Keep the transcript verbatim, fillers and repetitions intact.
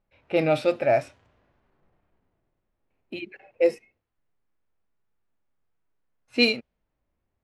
que nosotras. Y es, sí,